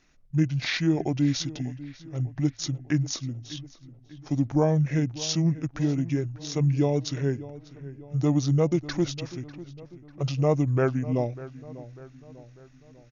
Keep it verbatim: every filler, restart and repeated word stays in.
made in sheer audacity and blitzing insolence, for the brown head soon appeared again some yards ahead, and there was another twist of it, and another merry laugh.